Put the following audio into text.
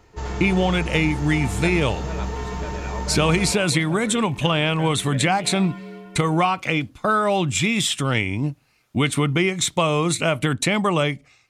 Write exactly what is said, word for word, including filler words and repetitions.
He wanted a reveal. So he says the original plan was for Jackson to rock a pearl G-string, which would be exposed after Timberlake